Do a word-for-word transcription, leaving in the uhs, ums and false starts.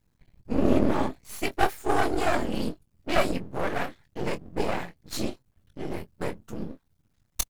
Nyinɔ si ƒe flu nye ʋi kple yibɔ la le gbea dzi le gbe ɖum.